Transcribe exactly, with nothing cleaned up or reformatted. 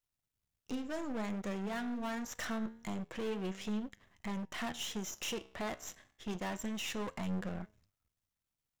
Even when the young ones come and play with him and touch his cheek pads, he doesn't show anger.